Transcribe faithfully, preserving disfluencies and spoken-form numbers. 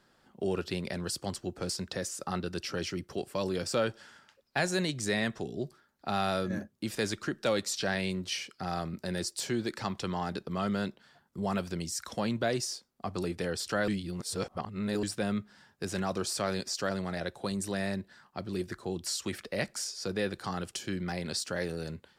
auditing and responsible person tests under the Treasury portfolio. So as an example, um, yeah. if there's a crypto exchange, um, and there's two that come to mind at the moment, one of them is Coinbase. I believe they're Australian. You'll search button, they'll use them. There's another Australian, Australian one out of Queensland. I believe they're called SwiftX. So they're the kind of two main Australian